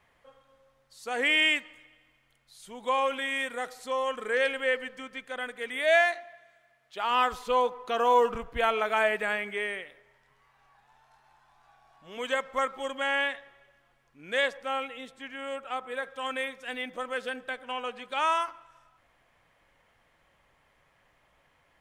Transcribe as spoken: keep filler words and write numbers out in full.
सहित सुगौली रक्सौल रेलवे विद्युतीकरण के लिए चार सौ करोड़ रुपया लगाए जाएंगे। मुजफ्फरपुर में national institute of electronics and information technology का